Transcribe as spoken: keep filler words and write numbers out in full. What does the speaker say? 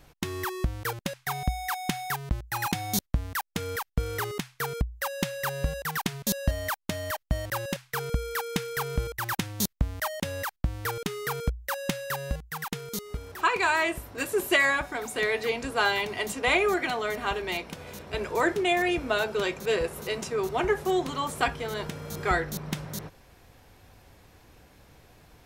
Hi guys, this is Sarah from Sarah Jane Design, and today we're going to learn how to make an ordinary mug like this into a wonderful little succulent garden.